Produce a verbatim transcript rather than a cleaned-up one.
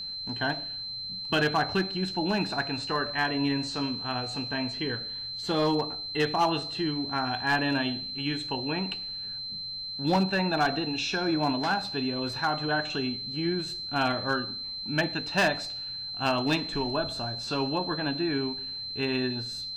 Okay, but if I click useful links, I can start adding in some uh, some things here. So if I was to uh, add in a useful link, one thing that I didn't show you on the last video is how to actually use uh, or make the text uh, link to a website. So what we're going to do is